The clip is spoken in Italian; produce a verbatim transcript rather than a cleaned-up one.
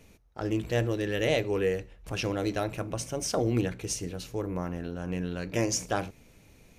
all'interno delle regole, faceva una vita anche abbastanza umile, che si trasforma nel, nel gangstar